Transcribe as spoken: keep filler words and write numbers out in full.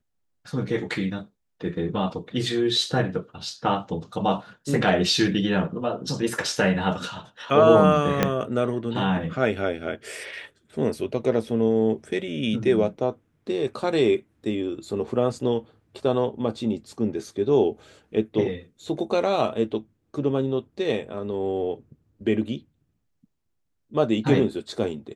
それ結構気になってて、まあ、あと移住したりとかした後とか、まあ、世うん。界一周的なの、まあ、ちょっといつかしたいなとか思うんで、ああ、なるほどね。はい。はいはいはい。そうなんですよ。だからそのフェリーでうん。渡ってカレーっていうそのフランスの北の町に着くんですけど、えっと、ええ、そこから、えっと、車に乗って、あの、ベルギーまで行けはい。るんですよ。近いんで。